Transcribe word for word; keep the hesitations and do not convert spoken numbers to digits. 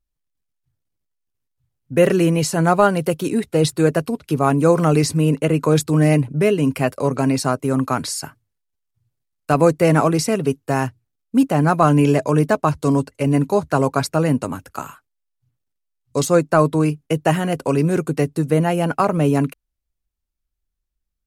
Berliinissä Navalny teki yhteistyötä tutkivaan journalismiin erikoistuneen Bellingcat-organisaation kanssa. Tavoitteena oli selvittää, mitä Navalnylle oli tapahtunut ennen kohtalokasta lentomatkaa. Osoittautui, että hänet oli myrkytetty Venäjän armeijan